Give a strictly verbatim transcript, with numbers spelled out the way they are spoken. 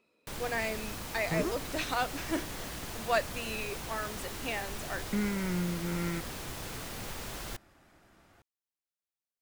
when I'm, I, I looked up what the arms and hands are. Mm.